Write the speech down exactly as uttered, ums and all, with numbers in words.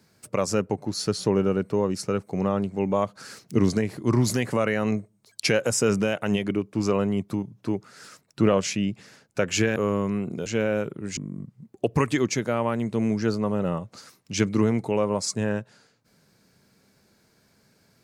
V Praze pokus se Solidaritou a výsledek v komunálních volbách různých, různých variant ČSSD a někdo tu zelení, tu, tu, tu další. Takže že, že oproti očekáváním to může znamenat, že v druhém kole vlastně